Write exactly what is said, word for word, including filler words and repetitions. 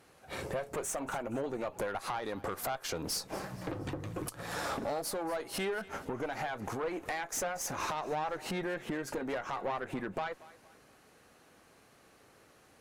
They have to put some kind of molding up there to hide imperfections. Also right here, we're going to have great access, a hot water heater. Here's going to be our hot water heater bypass.